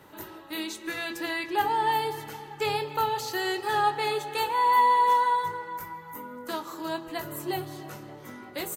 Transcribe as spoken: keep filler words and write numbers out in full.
Ich spürte gleich, den Burschen hab ich gern, doch plötzlich